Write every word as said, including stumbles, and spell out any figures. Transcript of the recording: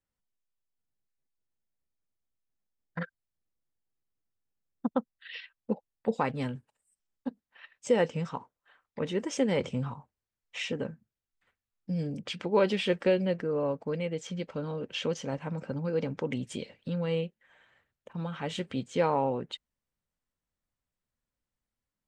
不不怀念了，现在挺好，我觉得现在也挺好。是的，嗯，只不过就是跟那个国内的亲戚朋友说起来，他们可能会有点不理解，因为他们还是比较